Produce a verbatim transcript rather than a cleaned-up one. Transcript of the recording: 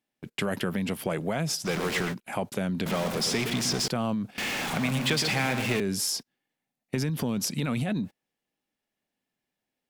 director of Angel Flight West, that Richard helped them develop a safety system. I mean, he just had his his influence. You know, he hadn't